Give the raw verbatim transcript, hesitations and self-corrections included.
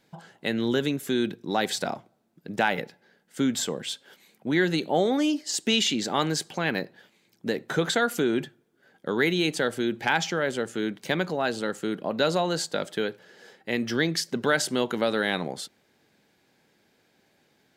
and living food lifestyle, diet, food source. We are the only species on this planet that cooks our food, irradiates our food, pasteurizes our food, chemicalizes our food, does all this stuff to it, and drinks the breast milk of other animals.